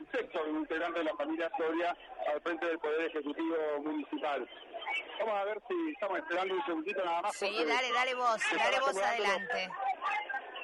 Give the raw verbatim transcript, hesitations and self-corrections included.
Sexto integrante de la familia Soria al frente del Poder Ejecutivo Municipal. Vamos a ver si estamos esperando un segundito nada más. Sí, dale, dale vos, dale vos adelante.